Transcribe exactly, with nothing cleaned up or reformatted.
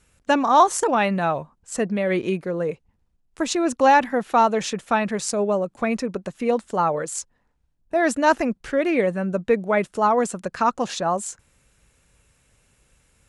"Them also I know," said Mary eagerly, for she was glad her father should find her so well acquainted with the field flowers. "There is nothing prettier than the big white flowers of the cockle shells."